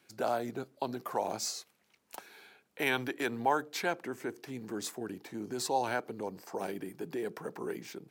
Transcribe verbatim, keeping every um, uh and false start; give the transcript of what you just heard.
died on the cross. And in Mark chapter fifteen, verse forty-two, this all happened on Friday, the day of preparation.